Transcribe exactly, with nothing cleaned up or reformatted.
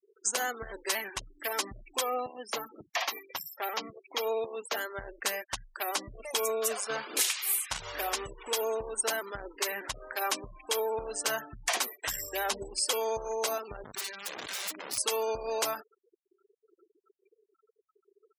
closer, my girl. Come closer, come closer, my girl. Come closer, come closer, my girl. Come closer. Namusoa, my girl. Namusoa.